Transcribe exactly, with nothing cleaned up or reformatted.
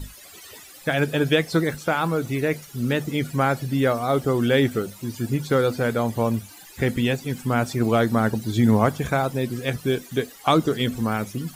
Ja, en het, en het werkt dus ook echt samen direct met de informatie die jouw auto levert. Dus het is niet zo dat zij dan van G P S-informatie gebruik maken om te zien hoe hard je gaat. Nee, het is echt de, de auto-informatie.